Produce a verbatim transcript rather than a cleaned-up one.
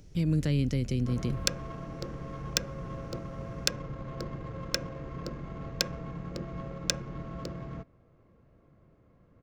เฮ้ยมึงใจเย็นใจเย็นใจเย็น